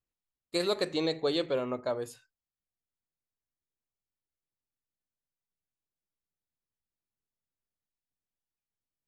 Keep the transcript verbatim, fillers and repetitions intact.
¿Qué es lo que tiene cuello pero no cabeza?